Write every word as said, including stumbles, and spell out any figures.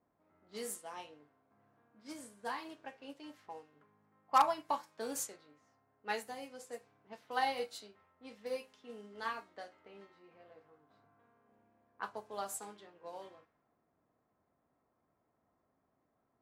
Design. Design para quem tem fome. Qual a importância disso? Mas daí você reflete e vê que nada tem de relevante. A população de Angola